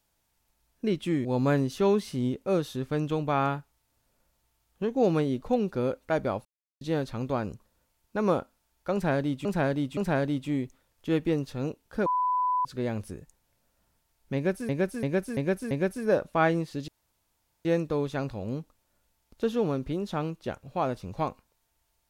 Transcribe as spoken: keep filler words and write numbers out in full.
例句，我们休息二十分钟吧。如果我们以空格代表时间的长短，那么刚才的例句，刚才的例句，刚才的例句就会变成课这个样子。每个字、每个字、每个字、每个字、每个字的发音时间都相同，这是我们平常讲话的情况。